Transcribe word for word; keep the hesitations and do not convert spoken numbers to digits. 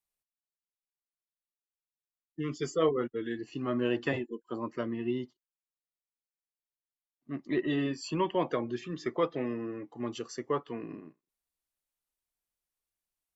Mm, c'est ça, ouais, les, les films américains, ils représentent l'Amérique. Mm. Et, et sinon, toi, en termes de film, c'est quoi ton, comment dire, c'est quoi ton,